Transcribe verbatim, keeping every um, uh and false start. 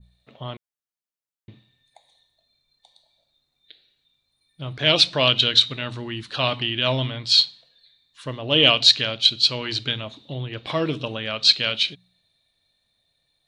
on now, past projects, whenever we've copied elements from a layout sketch, it's always been a, only a part of the layout sketch.